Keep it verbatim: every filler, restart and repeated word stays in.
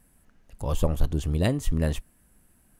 kosong satu sembilan sembilan